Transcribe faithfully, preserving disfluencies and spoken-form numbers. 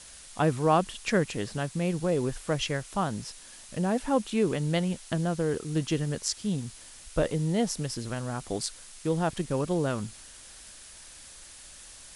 I've robbed churches, and I've made way with fresh air funds, and I've helped you in many another legitimate scheme. But in this, Missus Van Raffles, you'll have to go it alone.